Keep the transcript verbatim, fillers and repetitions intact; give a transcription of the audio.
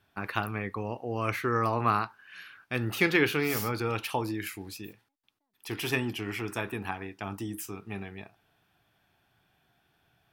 来看美国，我是老马。哎，你听这个声音有没有觉得超级熟悉？就之前一直是在电台里，然后第一次面对面。